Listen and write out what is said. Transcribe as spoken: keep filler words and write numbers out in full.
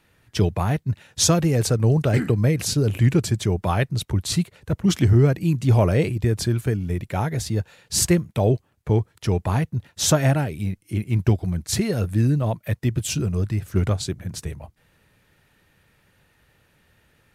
Joe Biden, så er det altså nogen, der ikke normalt sidder og lytter til Joe Bidens politik, der pludselig hører, at en, de holder af, i det her tilfælde Lady Gaga, siger, stem dog på Joe Biden, så er der en, en dokumenteret viden om, at det betyder noget, det flytter simpelthen stemmer.